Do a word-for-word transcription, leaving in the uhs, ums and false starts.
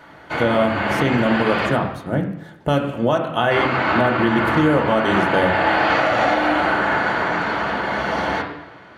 the same number of jobs, right? But what I'm not really clear about is that